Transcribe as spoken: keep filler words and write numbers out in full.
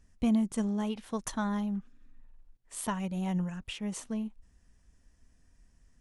Been a delightful time, sighed Anne rapturously.